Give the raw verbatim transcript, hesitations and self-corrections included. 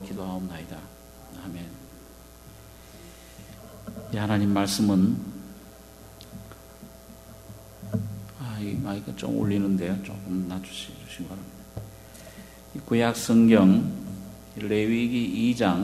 기도하옵나이다. 아멘. 이 하나님 말씀은 아, 이 마이크가 좀 울리는데요. 조금 낮추시기 바랍니다. 구약 성경 레위기 이 장